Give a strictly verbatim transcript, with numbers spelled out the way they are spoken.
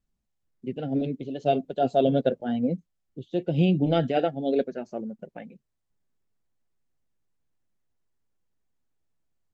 जितना हम इन पिछले साल पचास सालों में कर पाएंगे, उससे कहीं गुना ज्यादा हम अगले पचास सालों में कर पाएंगे।